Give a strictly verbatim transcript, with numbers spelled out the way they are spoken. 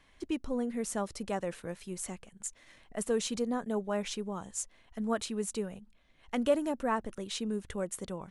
to be pulling herself together for a few seconds, as though she did not know where she was and what she was doing, and getting up rapidly she moved towards the door.